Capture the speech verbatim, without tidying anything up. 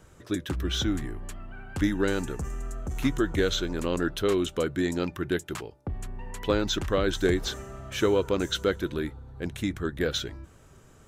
likely to pursue you. Be random. Keep her guessing and on her toes by being unpredictable. Plan surprise dates, show up unexpectedly, and keep her guessing.